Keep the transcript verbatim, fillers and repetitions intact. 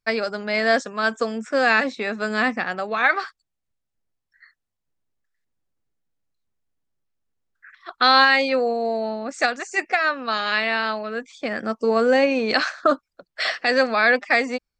啊，有的没的，什么综测啊、学分啊啥的，玩儿吧。哎呦，想这些干嘛呀？我的天呐，多累呀！还是玩的开心